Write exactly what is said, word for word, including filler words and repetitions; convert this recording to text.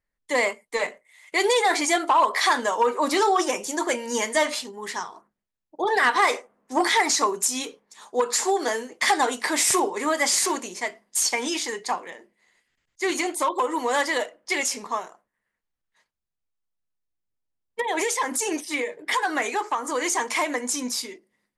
对对，因为那段时间把我看的，我我觉得我眼睛都会粘在屏幕上了。我哪怕不看手机，我出门看到一棵树，我就会在树底下潜意识的找人，就已经走火入魔到这个这个情况了。对，我就想进去，看到每一个房子，我就想开门进去。